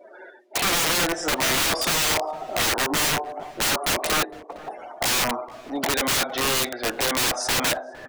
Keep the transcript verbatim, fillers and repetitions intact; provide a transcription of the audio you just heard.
Canadians of also uh, remote work kit. Um, you can get them out Jigs or get them out Summit.